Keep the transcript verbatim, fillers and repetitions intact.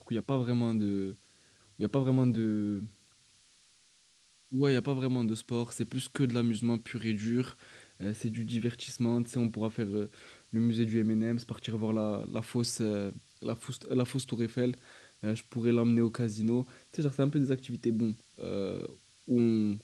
Du coup, il y a pas vraiment de il y a pas vraiment de ouais, il y a pas vraiment de sport, c'est plus que de l'amusement pur et dur. Euh, c'est du divertissement, tu sais, on pourra faire euh, le musée du M and M's, partir voir la, la fosse, euh, la fosse, la fosse Tour Eiffel. Euh, je pourrais l'emmener au casino. Tu sais, genre, c'est un peu des activités, bon, euh, où on,